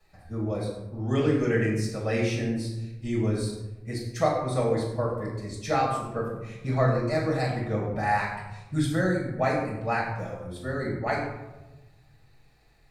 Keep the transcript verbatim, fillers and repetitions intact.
who was really good at installations. He was, his truck was always perfect. His jobs were perfect. He hardly ever had to go back. He was very white and black though. He was very white